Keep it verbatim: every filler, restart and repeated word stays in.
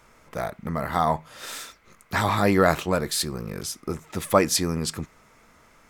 that, no matter how how high your athletic ceiling is. The, the fight ceiling is completely